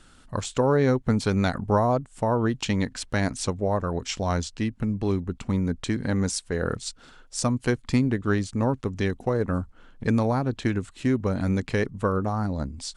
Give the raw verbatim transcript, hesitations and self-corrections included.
Our story opens in that broad, far-reaching expanse of water which lies deep in blue between the two hemispheres, some fifteen degrees north of the equator, in the latitude of Cuba and the Cape Verde Islands.